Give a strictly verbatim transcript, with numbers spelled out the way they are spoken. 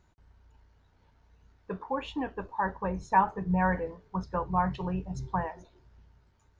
The portion of the parkway south of Meriden was built largely as planned.